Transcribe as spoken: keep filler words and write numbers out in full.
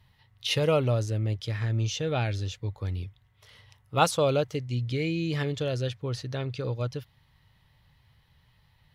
چرا لازمه که همیشه ورزش بکنیم؟ و سوالات دیگه‌ای همینطور ازش پرسیدم که اوقات